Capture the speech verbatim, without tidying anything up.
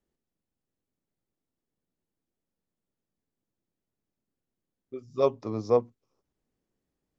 بالظبط بالظبط.